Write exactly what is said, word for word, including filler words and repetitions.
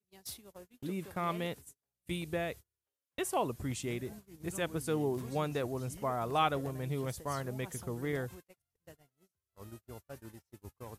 Leave comments, feedback. It's all appreciated. This episode was one that will inspire a lot of women who are aspiring to make a career